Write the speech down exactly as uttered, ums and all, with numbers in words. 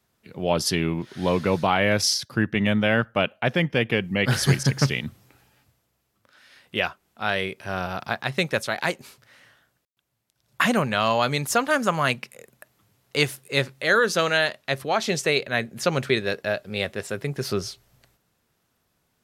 Wazoo logo bias creeping in there, but I think they could make a Sweet sixteen. Yeah, I, uh, I I think that's right. I I don't know. I mean, sometimes I'm like, if if Arizona, if Washington State, and I someone tweeted at, at me at this. I think this was